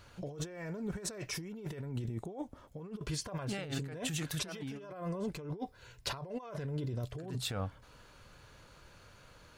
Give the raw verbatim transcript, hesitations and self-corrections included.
어제는 회사의 주인이 되는 길이고 오늘도 비슷한 말씀이신데 네, 그러니까 주식, 투자 주식 투자라는 것은 결국 자본가가 되는 길이다. 돈. 그렇죠.